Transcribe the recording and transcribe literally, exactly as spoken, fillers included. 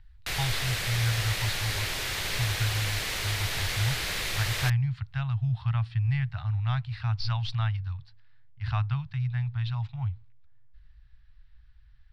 Valslichten hebben daar vast wel wat zometeen wat over. Maar ik ga je nu vertellen hoe geraffineerd de Anunnaki gaat zelfs na je dood. Je gaat dood en je denkt bij jezelf mooi.